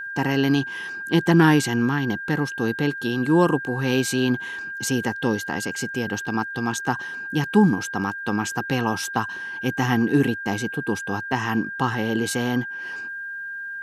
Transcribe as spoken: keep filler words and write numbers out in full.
tyttärelleni, että naisen maine perustui pelkkiin juorupuheisiin siitä toistaiseksi tiedostamattomasta ja tunnustamattomasta pelosta, että hän yrittäisi tutustua tähän paheelliseen,